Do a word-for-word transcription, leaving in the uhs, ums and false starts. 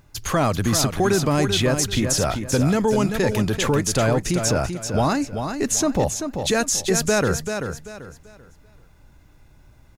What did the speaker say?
It's proud to be proud supported, to be supported by Jets, by Jets Pizza, Pizza, the number one the number pick in Detroit-style Detroit pizza. pizza. Why? Why? It's simple. It's simple. Jets, Jets is better. Is better.